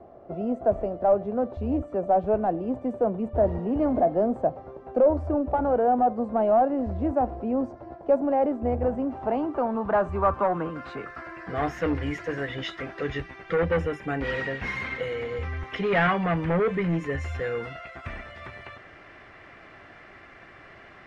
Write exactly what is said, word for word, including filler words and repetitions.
Revista Central de Notícias, a jornalista e sambista Lilian Bragança trouxe um panorama dos maiores desafios que as mulheres negras enfrentam no Brasil atualmente. Nós sambistas, a gente tentou de todas as maneiras é, criar uma mobilização